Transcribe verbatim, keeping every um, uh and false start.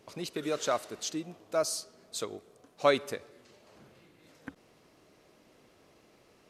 Noch nicht bewirtschaftet. Stimmt das so? Heute.